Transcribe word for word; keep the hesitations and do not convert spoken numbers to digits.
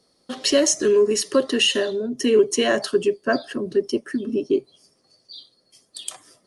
Plusieurs pièces de Maurice Pottecher montées au Théâtre du Peuple ont été publiées.